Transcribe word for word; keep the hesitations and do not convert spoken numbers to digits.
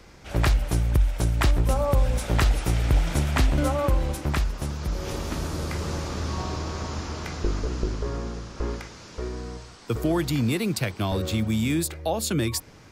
The four D knitting technology we used also makes